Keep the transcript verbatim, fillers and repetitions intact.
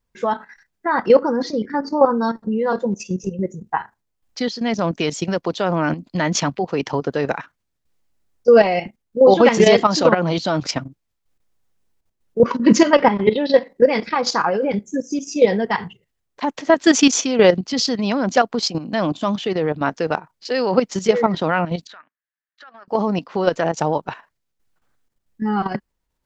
说，那有可能是你看错了呢？你遇到这种情景，你会怎么办？就是那种典型的不撞南南墙不回头的，对吧？对，我我会直接放手让他去撞墙。我真的感觉就是有点太傻了，有点自欺欺人的感觉。他他他自欺欺人，就是你永远叫不醒那种装睡的人嘛，对吧？所以我会直接放手让他去撞，撞了过后你哭了再来找我吧。啊、呃，